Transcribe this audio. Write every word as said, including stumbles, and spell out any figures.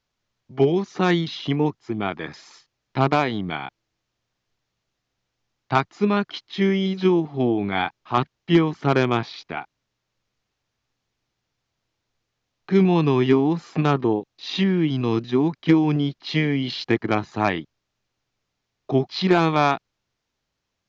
防災下妻です。ただいま、竜巻注意情報が発表されました。雲の様子など周囲の状況に注意してください。こちらは